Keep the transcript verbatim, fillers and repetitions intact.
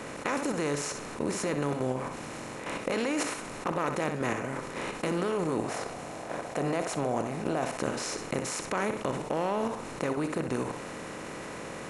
After this, we said no more, at least about that matter, and little Ruth, the next morning, left us in spite of all that we could do.